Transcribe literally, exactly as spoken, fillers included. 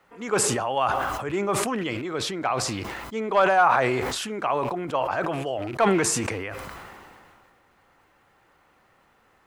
呢個時候啊，佢哋應該歡迎呢個宣教士，應該咧係宣教嘅工作係一個黃金嘅時期啊！